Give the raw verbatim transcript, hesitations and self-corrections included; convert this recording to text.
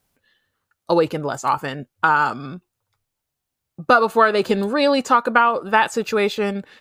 awakened less often. Um, but before they can really talk about that situation,